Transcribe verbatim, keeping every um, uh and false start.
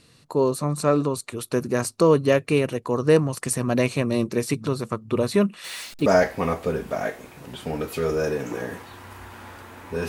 Son saldos que usted gastó, ya que recordemos que se manejan entre ciclos de facturación. Back when I put it back, I just wanted to throw that in there.